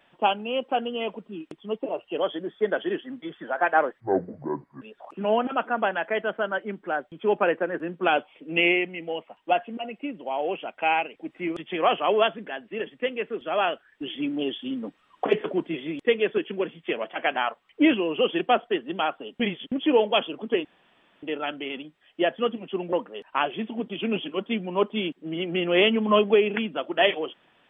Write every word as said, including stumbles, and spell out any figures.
taneta nenyaya yekuti tinocherwa zvedu sienda zviri zvimbishi zvakadaro tinoona makambani akaita sana Implus ichioparata nezimplus nemimosa vachimanikidzwawo zvakare kuti zvicherwa zvavo vazvigadzire zvitengese zvava zvimwe zvinhu kwete kuti zvitengeso chingori chicherwa chakadaro. Izvozvo zviri pasi pezimase muchirongwa zviri kutoenderera mberi yatinoti muchirungu progress hazvisi kuti zvinhu zvinoti munoti mino yenyu munongoiridza kudaiwo